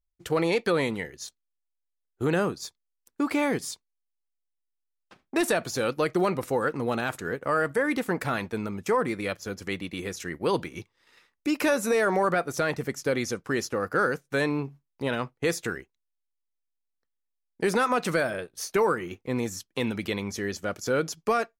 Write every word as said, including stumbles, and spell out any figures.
twenty-eight billion years. Who knows? Who cares? This episode, like the one before it and the one after it, are a very different kind than the majority of the episodes of A D D History will be, because they are more about the scientific studies of prehistoric Earth than, you know, history. There's not much of a story in these In the Beginning series of episodes, but